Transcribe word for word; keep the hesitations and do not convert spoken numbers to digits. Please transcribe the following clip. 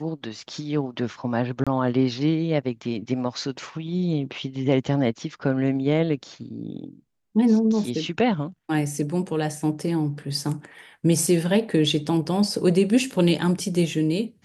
de skyr ou de fromage blanc allégé avec des, des morceaux de fruits et puis des alternatives comme le miel qui, Mais non, non, qui est c'est super, hein. ouais, c'est bon pour la santé en plus, hein. Mais c'est vrai que j'ai tendance, au début, je prenais un petit déjeuner